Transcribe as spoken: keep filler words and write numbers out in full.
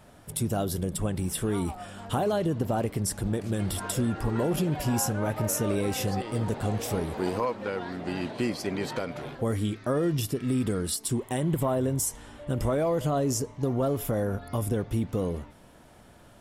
two thousand twenty-three highlighted the Vatican's commitment to promoting peace and reconciliation in the country. We hope there will be peace in this country. Where he urged leaders to end violence and prioritise the welfare of their people.